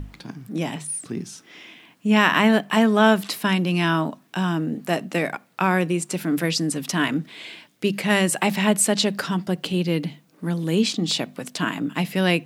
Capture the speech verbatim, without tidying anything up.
time. Yes. Please. Yeah, I I loved finding out um, that there are these different versions of time because I've had such a complicated relationship with time. I feel like